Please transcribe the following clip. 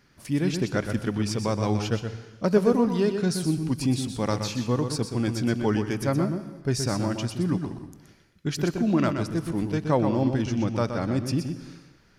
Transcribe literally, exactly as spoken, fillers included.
Firește că ar fi trebuit să bat la ușă. Adevărul e că sunt puțin supărat și vă rog să puneți nepolitețea mea pe seama acestui lucru. Își trecu mâna peste frunte ca un om pe jumătate amețit